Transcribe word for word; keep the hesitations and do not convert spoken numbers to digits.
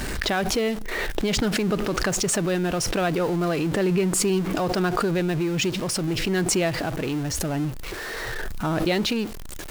Čaute, v dnešnom Finbot podcaste sa budeme rozprávať o umelej inteligencii a o tom, ako ju vieme využiť v osobných financiách a pri investovaní. Janči,